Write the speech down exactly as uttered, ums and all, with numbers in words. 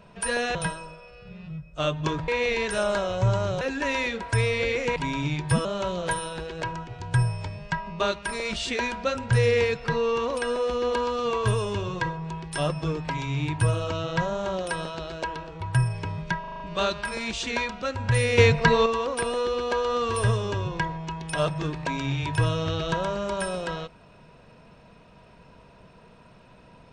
अब तेरा पे की बार बख्श बंदे को अब की बार बख्श बंदे को अब की बार।